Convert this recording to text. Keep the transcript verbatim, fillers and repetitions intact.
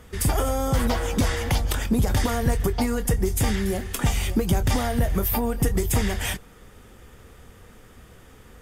Me got one like we do to the thing, yeah. Me got one like my food to the thing.